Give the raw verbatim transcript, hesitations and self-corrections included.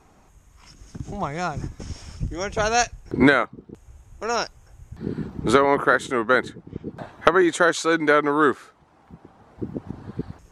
Oh my god. You want to try that? No. Why not? Because I won't crash into a bench. How about you try sliding down the roof?